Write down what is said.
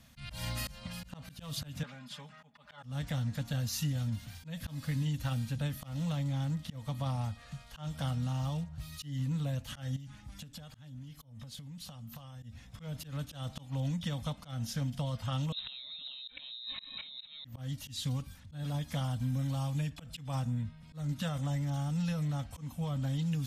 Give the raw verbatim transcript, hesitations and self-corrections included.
ข้าพเจ้าชัยเจริญสุขผู้ประกาศรายการกระจายเสียงในค่ำคืนนี้ท่านจะได้ฟังรายงานเกี่ยวกับว่าทางการลาวจีนและไทยจะจัดให้มีกองประชุมสามฝ่ายเพื่อเจรจาตกลงเกี่ยวกับการเชื่อมต่อทางรถไว้ที่สุดในรายการเมืองลาวในปัจจุบันหลังจากรายงานเรื่องนักค้นคว้าในนิว